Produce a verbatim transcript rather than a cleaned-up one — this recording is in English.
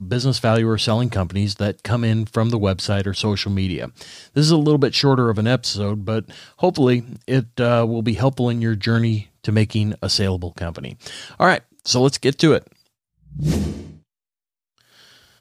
business value or selling companies that come in from the website or social media. This is a little bit shorter of an episode, but hopefully it uh, will be helpful in your journey to making a saleable company. All right, so let's get to it.